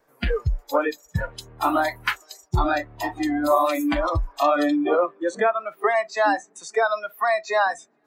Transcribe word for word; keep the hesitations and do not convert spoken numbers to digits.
What is I'm like, I'm like, if you only knew, all you knew. Yo, Scott on the franchise, so Scott on the franchise.